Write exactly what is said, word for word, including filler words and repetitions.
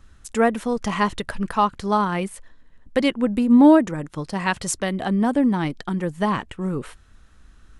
It's dreadful to have to concoct lies, but it would be more dreadful to have to spend another night under that roof.